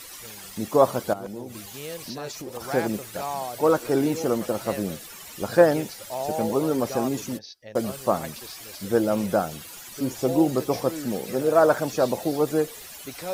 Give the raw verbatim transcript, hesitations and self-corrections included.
מכוח התענוג, משהו אחר נפתח. כל הכלים שלו מתרחבים. לכן, כשאתם רואים למשל מישהו תגפן ולמדן, שהוא סגור בתוך עצמו, ונראה לכם שהבחור הזה